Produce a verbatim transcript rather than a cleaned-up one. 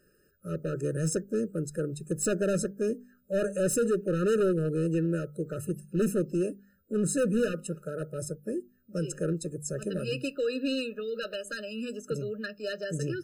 आप आगे रह सकते हैं, पंचकर्म चिकित्सा करा सकते हैं, और ऐसे जो पुराने रोग हो गए जिनमें आपको काफी तकलीफ होती है उनसे भी आप छुटकारा पा सकते हैं पंचकर्म चिकित्सा के माध्यम से। कोई भी रोग अब ऐसा नहीं है जिसको दूर ना किया जा सके।